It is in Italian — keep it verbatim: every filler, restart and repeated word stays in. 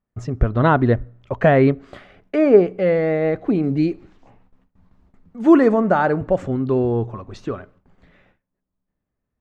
imperdonabile, ok? E eh, quindi volevo andare un po' a fondo con la questione.